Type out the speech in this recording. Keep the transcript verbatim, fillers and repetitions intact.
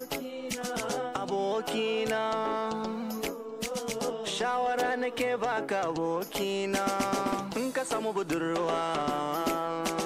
abokina shawara nake baka abokina in ka samu budurwa